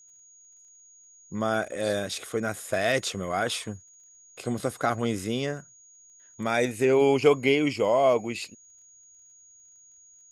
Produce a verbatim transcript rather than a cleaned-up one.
Mas, é, acho que foi na sétima, eu acho, que começou a ficar ruinzinha. Mas eu joguei os jogos.